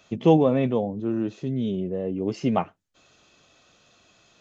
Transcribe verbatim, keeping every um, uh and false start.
你做过那种就是虚拟的游戏吗？